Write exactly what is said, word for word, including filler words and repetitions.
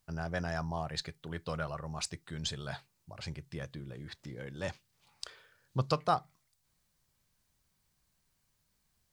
nämä Venäjän maariskit tuli todella romasti kynsille, varsinkin tietyille yhtiöille. Mutta tota,